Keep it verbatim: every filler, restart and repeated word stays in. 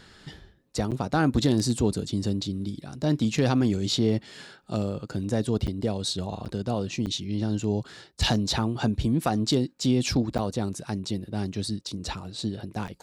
讲法，当然不见得是作者亲身经历啦，但的确他们有一些呃，可能在做田调的时候啊，得到的讯息，因为像是说很常很频繁接接触到这样子案件的，当然就是警察是很大一块。